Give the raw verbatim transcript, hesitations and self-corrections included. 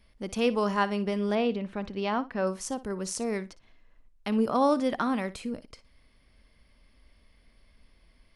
The table having been laid in front of the alcove, supper was served, and we all did honor to it.